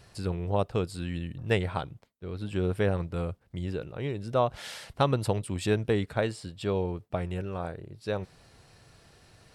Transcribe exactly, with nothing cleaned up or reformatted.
这种文化特质与内涵，对，我是觉得非常的迷人啦。因为你知道，他们从祖先辈开始就百年来这样